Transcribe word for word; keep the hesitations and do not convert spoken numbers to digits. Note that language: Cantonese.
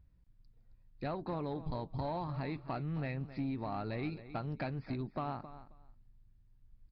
有個老婆婆喺粉嶺志華里等緊小巴，